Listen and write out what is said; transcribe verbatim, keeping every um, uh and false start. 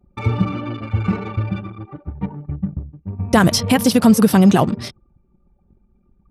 Damit herzlich willkommen zu Gefangen im Glauben.